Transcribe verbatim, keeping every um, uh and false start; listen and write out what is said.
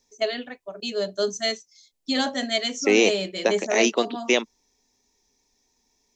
hacer el recorrido, entonces quiero tener eso sí, de, de, de saber ahí con cómo... tu tiempo.